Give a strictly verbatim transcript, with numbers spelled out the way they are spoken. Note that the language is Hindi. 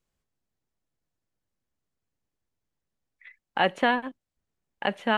अच्छा। अच्छा।